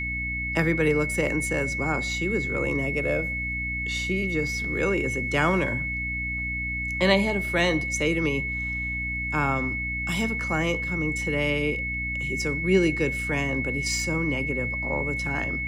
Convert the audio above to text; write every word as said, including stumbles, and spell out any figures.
everybody looks at it and says, wow, she was really negative. She just really is a downer. And I had a friend say to me, um, I have a client coming today. He's a really good friend, but he's so negative all the time.